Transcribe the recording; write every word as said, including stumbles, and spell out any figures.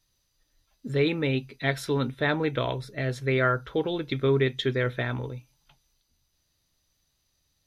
They make excellent family dogs as they are totally devoted to their family.